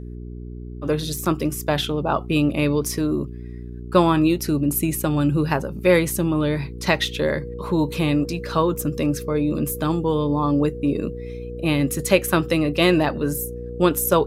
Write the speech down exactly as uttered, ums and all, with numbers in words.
There's just something special about being able to go on YouTube and see someone who has a very similar texture, who can decode some things for you and stumble along with you, and to take something, again, that was once so